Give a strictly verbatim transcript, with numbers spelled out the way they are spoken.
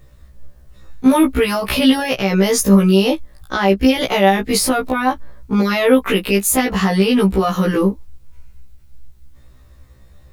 মোৰ প্ৰিয় খেলুৱৈ এম এছ ধোনীয়ে আই পি এল এৰাৰ পিছৰ পৰা মই আৰু ক্ৰিকেট চাই ভালেই নোপোৱা হ'লো।